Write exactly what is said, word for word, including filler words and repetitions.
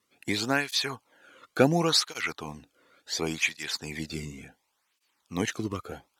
И, зная все, кому расскажет он свои чудесные видения? Ночь глубока.